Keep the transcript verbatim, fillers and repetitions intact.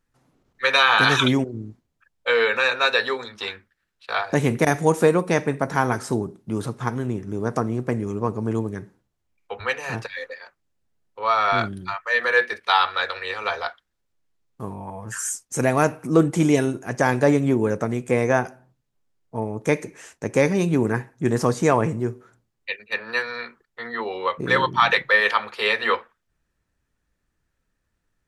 ไม่น่า ก็น่าจะยุ่ง เออน่าน่าจะยุ่งจริงๆใช่แต่เห็นแกโพสต์เฟซว่าแกเป็นประธานหลักสูตรอยู่สักพักนึงนี่หรือว่าตอนนี้เป็นอยู่หรือเปล่าก็ไม่รู้เหมือนกันผมไม่แน่ใจนะเลยครับเพราะว่าอืมอ่าไม่ไม่ได้ติดตามในตรงนี้เท่าไหร่ละอ๋อแสแสดงว่ารุ่นที่เรียนอาจารย์ก็ยังอยู่แต่ตอนนี้แกก็อ๋อแกแต่แกก็ยังอยู่นะอยู่ในโซเชียลอะเห็นอยู่เห็นเห็นยังยังอยู่แบบเรียกว่าพาเด็กไปทำเคสอยู่